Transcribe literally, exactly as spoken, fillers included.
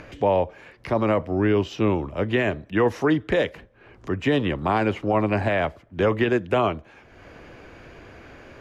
ball coming up real soon. Again, your free pick, Virginia, minus one and a half. They'll get it done.